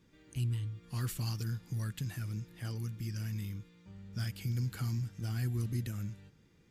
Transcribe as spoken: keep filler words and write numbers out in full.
Amen. Our Father, who art in heaven, hallowed be thy name. Thy kingdom come, thy will be done,